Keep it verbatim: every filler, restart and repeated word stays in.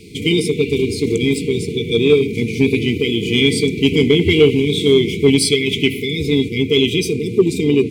Pela Secretaria de Segurança, pela Secretaria Adjunta de Inteligência e também pelos nossos policiais que fazem a inteligência da Polícia Militar.